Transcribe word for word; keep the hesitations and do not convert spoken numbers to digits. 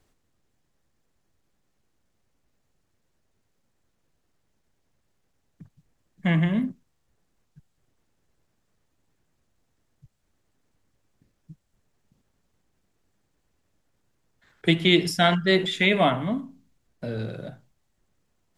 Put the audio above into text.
Hı hı. Peki sende şey var mı? Ee,